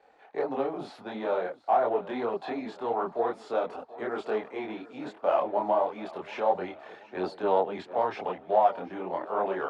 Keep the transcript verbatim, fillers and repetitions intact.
In the news, the uh, Iowa D O T still reports that Interstate eighty eastbound, one mile east of Shelby, is still at least partially blocked and due to an earlier